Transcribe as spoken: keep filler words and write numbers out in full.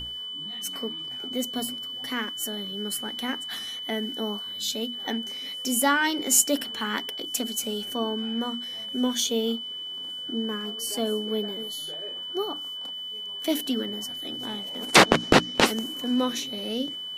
it's called, this puzzle's called Cat, so you must like cats, um, or she. Um, design a sticker pack activity for Mo Moshi Magso winners. What? fifty winners, I think. I have no idea. Um, for Moshi.